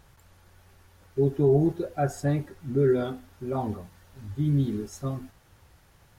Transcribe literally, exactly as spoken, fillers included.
Autoroute A cinq Melun - Langres, dix mille cent